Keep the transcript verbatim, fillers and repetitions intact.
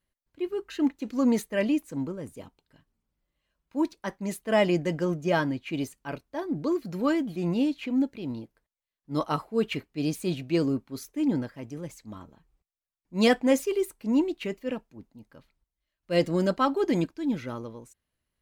Привыкшим к теплу мистралийцам было зябко. Путь от Мистралии до Галдианы через Артан был вдвое длиннее, чем напрямик, но охочих пересечь Белую пустыню находилось мало. Не относились к ним четверо путников, поэтому на погоду никто не жаловался.